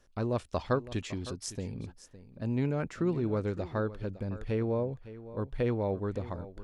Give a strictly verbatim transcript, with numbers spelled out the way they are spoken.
I left the harp to choose its theme, and knew not truly whether the harp had been Peiwoh, or Peiwoh were the harp.